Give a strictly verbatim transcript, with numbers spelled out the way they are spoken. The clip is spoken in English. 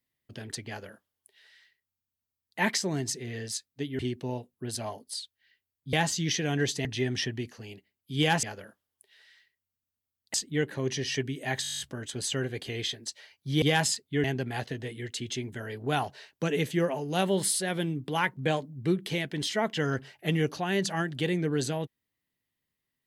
them together. Excellence is that your people results. Yes, you should understand gym should be clean. Yes, together. Your coaches should be experts with certifications. Yes, you're in the method that you're teaching very well. But if you're a level seven black belt boot camp instructor and your clients aren't getting the result